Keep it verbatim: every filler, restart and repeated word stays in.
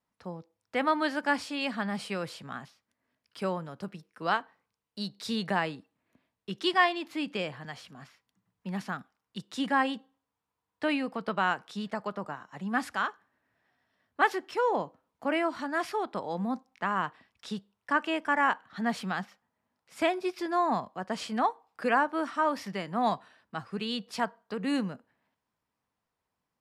とっても難しい話をします。今日のトピックは生きがい。生きがいについて話します。皆さん、生きがいという言葉聞いたことがありますか？まず今日これを話そうと思ったきっかけから話します。先日の私のクラブハウスでの、まあ、フリーチャットルーム